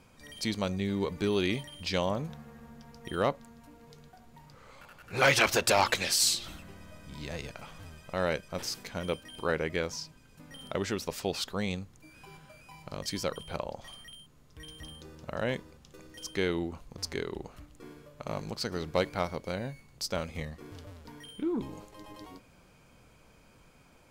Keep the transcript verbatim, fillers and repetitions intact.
Let's use my new ability. John, you're up. Light up the darkness! Yeah, yeah. Alright, that's kind of bright, I guess. I wish it was the full screen. Uh, let's use that repel. Alright, let's go. Let's go. Um, looks like there's a bike path up there. It's down here. Ooh.